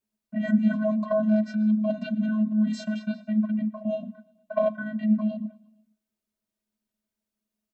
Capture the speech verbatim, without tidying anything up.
We have nearby contacts and abundant mineral resources including coal, copper, and gold.